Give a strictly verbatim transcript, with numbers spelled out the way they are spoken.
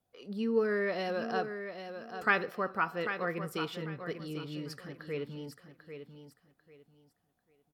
You were a, you were a, a private for-profit private organization, for-profit but organization, you use kind of creative means, kind of creative means, kind of creative means.